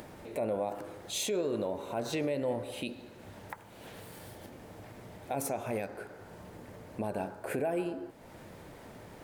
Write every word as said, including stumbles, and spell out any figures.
言ったのは週の初めの日、朝早くまだ暗い